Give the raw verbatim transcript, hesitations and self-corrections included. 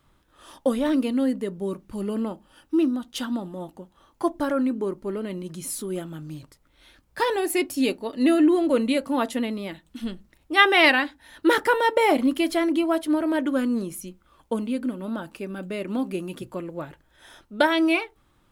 Oyange noidhe bor polono mi nochamo moko koparo ni bor polono nigi suya mamit. Kane osetieko, ne oluongo Ondiek kowachone niya, nyamera, maka maber nikech an gi wach moro madwa nyisi. Ondiegno nomake maber mogeng'e kik olwar. Bang'e